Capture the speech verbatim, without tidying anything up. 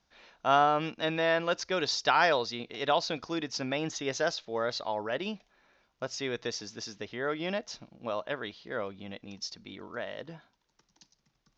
Um, and then let's go to styles. It also included some main C S S for us already. Let's see what this is. This is the hero unit. Well, every hero unit needs to be red.